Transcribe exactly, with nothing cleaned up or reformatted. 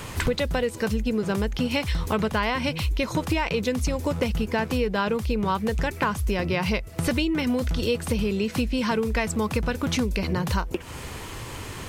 Twitter पर इस कत्ल की मजम्मत की है और बताया है कि खुफिया एजेंसियों को तहकीकाती इदारों की मुआवनत का टास्क दिया गया है। सबीन महमूद की एक सहेली फीफी हारून का इस मौके पर कुछ यूं कहना था।